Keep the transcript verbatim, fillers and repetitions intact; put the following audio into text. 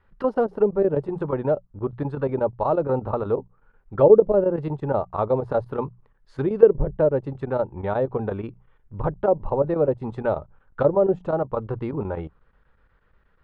తత్వశాస్త్రంపై రచించబడిన గుర్తించదగిన పాల గ్రంథాలలో గౌడపాద రచించిన ఆగమశాస్త్రం, శ్రీధర్ భట్ట రచించిన న్యాయకుండలి, భట్ట భవదేవ రచించిన కర్మానుష్ఠాన పద్ధతి ఉన్నాయి.